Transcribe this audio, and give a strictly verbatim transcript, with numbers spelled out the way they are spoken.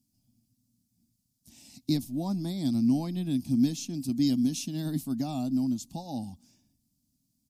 If one man anointed and commissioned to be a missionary for God, known as Paul,